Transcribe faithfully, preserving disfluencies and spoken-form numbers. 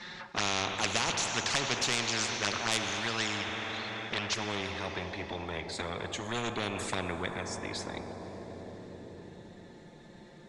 Uh, that's the type of changes that I really enjoy helping people make. So it's really been fun to witness these things.